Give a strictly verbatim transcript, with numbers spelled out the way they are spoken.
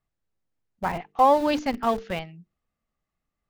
Right. Always and often.